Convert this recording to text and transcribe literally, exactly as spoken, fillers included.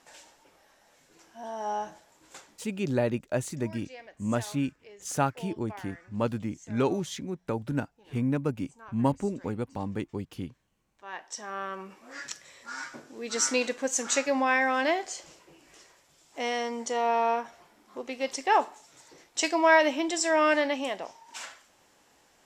ꯁꯤꯒꯤ ꯂꯥꯏꯔꯤꯛ ꯑꯁꯤꯗꯒꯤ ꯃꯁꯤ ꯁꯥꯈꯤ ꯑꯣꯏꯈꯤ ꯃꯗꯨꯗꯤ ꯂꯧꯎ ꯁꯤꯡꯎ ꯇꯧꯗꯨꯅ ꯍꯤꯡꯅꯕꯒꯤ ꯃꯄꯨꯡ ꯑꯣꯏꯕ ꯄꯥꯝꯕꯩ ꯑꯣꯏꯈꯤ꯫ But um, we just need to put some chicken wire on it, and uh, we'll be good to go. Chicken wire, the hinges are on, and a handle.